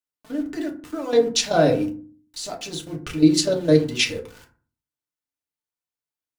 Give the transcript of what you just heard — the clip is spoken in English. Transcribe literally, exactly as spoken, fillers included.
and a bit of prime tay, such as would please her ladyship.